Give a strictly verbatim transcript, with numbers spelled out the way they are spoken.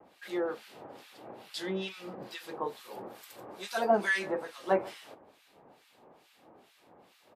your dream difficult role. Yung talagang very difficult. Like,